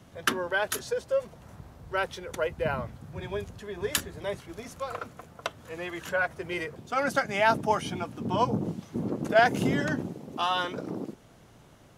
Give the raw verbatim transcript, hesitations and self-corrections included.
and through a ratchet system, ratchet it right down. When you went to release, there's a nice release button, and they retract immediately. So I'm going to start in the aft portion of the boat. Back here on